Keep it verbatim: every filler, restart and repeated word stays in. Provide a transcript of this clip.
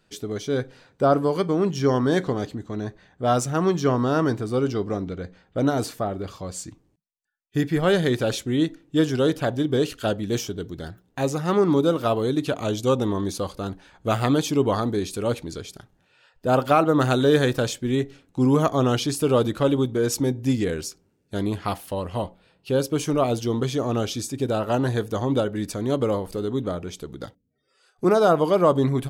داشته باشه در واقع به اون جامعه کمک میکنه و از همون جامعه هم انتظار جبران داره و نه از فرد خاصی. هیپی های هیتشبری یه جورایی تبدیل به یک قبیله شده بودن، از همون مدل قبایلی که اجداد ما میساختن و همه چی رو با هم به اشتراک میذاشتن. در قلب محله هیتشبری گروه آنارشیست رادیکالی بود به اسم دیگرز، یعنی حفارها، که اسمشون رو از جنبشی آنارشیستی که در قرن هفدهم در بریتانیا به راه افتاده بود برداشته بودن. اونا در واقع رابین هود